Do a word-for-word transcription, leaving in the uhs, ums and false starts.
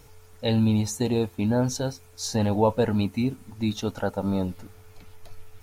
El Ministerio de Finanzas se negó a permitir dicho tratamiento.